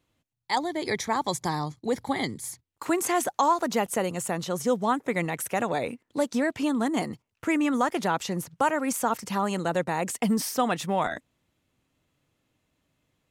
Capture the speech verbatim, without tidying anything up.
Elevate your travel style with Quince. Quince has all the jet-setting essentials you'll want for your next getaway, like European linen, premium luggage options, buttery soft Italian leather bags, and so much more.